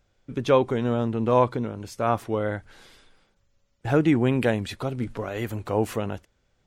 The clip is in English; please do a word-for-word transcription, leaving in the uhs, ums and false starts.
The joke in around Dundalk and around the staff where, how do you win games? You've got to be brave and go for it.